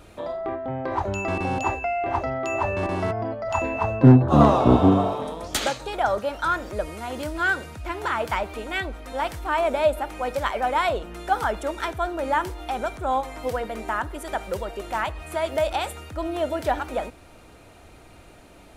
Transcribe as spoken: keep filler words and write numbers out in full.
Bật chế độ Game On, lụm ngay deal ngon. Thắng bại tại kỹ năng Black Friday sắp quay trở lại rồi đây. Cơ hội trúng iPhone mười lăm, AirPods Pro, Huawei Band tám khi sưu tập đủ bộ chữ cái, xê bê ét cùng nhiều vui chơi hấp dẫn.